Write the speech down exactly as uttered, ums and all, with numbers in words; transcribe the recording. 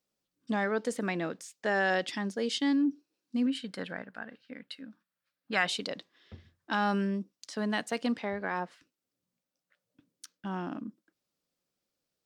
No, I wrote this in my notes. The translation, maybe she did write about it here too. Yeah, she did. Um, so in that second paragraph, um,